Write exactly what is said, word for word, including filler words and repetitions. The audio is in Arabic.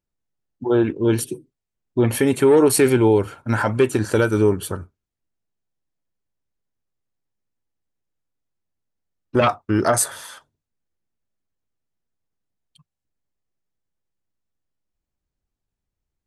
وال... وال... وانفينيتي وور وسيفل وور، انا حبيت الثلاثه دول بصراحه. لا للاسف.